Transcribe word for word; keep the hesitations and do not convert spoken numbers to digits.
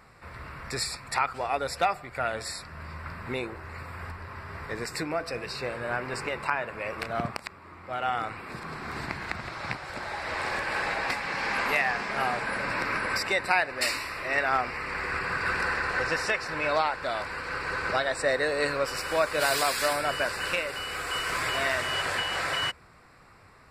just talk about other stuff because, I mean, it's just too much of this shit, and I'm just getting tired of it, you know. But um, yeah, um, just getting tired of it, and um, it just sicks me a lot, though. Like I said, it, it was a sport that I loved growing up as a kid, and